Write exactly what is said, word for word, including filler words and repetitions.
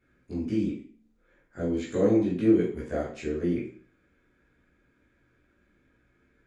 Indeed, I was going to do it without your leave.